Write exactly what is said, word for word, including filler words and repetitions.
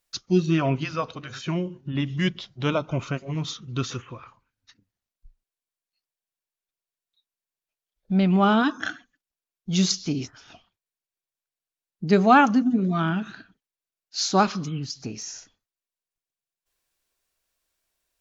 exposer en guise d'introduction les buts de la conférence de ce soir. Mémoire, justice. Devoir de mémoire, soif de justice.